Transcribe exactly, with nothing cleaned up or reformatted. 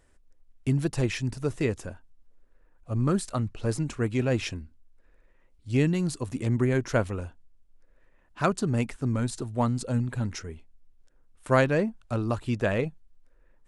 Invitation to the theatre. A most unpleasant regulation. Yearnings of the embryo traveller. How to make the most of one's own country. Friday, a lucky day.